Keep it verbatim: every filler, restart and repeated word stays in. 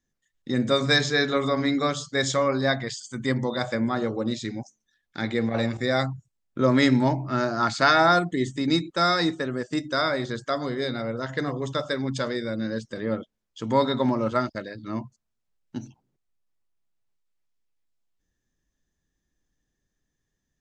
Y entonces eh, los domingos de sol, ya que es este tiempo que hace en mayo, buenísimo. Aquí en Valencia, lo mismo, eh, asar, piscinita y cervecita, y se está muy bien. La verdad es que nos gusta hacer mucha vida en el exterior. Supongo que como Los Ángeles, ¿no?